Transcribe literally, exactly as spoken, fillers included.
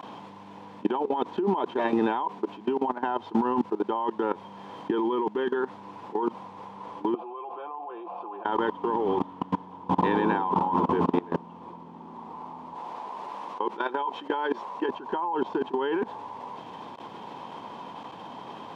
You don't want too much hanging out, but you do want to have some room for the dog to get a little bigger or lose a little bit of weight, so we have extra holes in and out on the fifteen inch. Hope that helps you guys get your collars situated.